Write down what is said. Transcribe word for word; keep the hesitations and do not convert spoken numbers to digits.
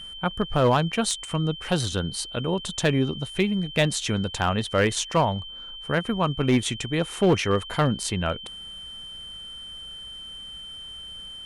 Apropos, I'm just from the President's, and ought to tell you that the feeling against you in the town is very strong, for everyone believes you to be a forger of currency note.